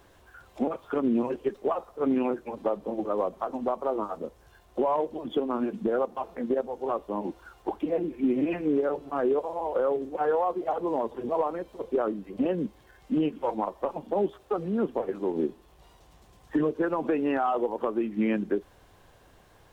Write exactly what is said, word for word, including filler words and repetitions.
Quantos caminhões, quatro caminhões montados como gravatar não dá para nada. Qual o funcionamento dela para atender a população? Porque a higiene é o maior, é o maior aliado nosso. O isolamento social, higiene e informação são os caminhos para resolver. Se você não tem nem água para fazer higiene,